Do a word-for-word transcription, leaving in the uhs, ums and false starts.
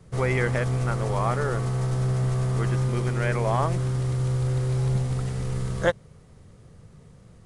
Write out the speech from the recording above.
way you're heading on the water, and we're just moving right along.